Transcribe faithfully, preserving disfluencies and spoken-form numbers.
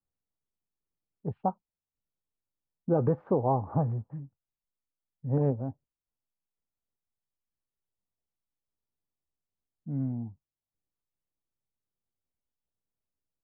餌いや、別荘は、はい。ええ、うん。